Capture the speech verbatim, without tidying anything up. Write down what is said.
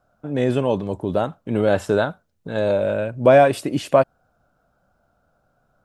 Mezun oldum okuldan, üniversiteden. Ee, bayağı işte iş